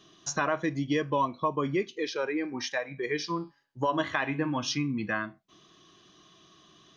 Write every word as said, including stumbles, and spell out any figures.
از طرف دیگه بانک‌ها با یک اشاره مشتری بهشون وام خرید ماشین میدن.